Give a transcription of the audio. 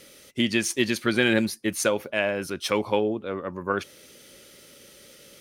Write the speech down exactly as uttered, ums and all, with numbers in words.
he just it just presented him itself as a chokehold, a, a reverse.